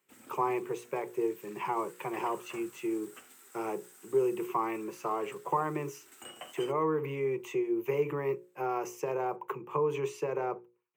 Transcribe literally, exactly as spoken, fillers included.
client perspective and how it kind of helps you to uh, really define massage requirements, to an overview, to vagrant uh, setup, composer setup,